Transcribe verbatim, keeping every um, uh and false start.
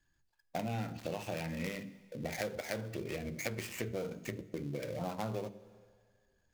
انا بصراحه يعني ايه، بحب بحب يعني ما بحبش الفكره فكره ال- انا عايز اروح